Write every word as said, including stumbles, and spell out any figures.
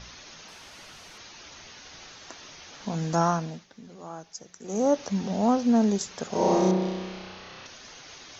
фундаменту двадцать лет, можно ли строить?